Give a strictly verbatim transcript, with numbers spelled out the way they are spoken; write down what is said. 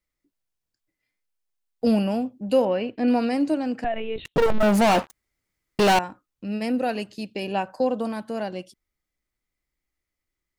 unu. doi. În momentul în care ești promovat la membru al echipei, la coordonator al echipei,